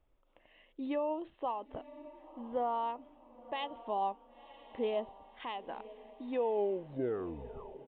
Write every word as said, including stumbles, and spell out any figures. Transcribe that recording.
You thought the beautiful place had you.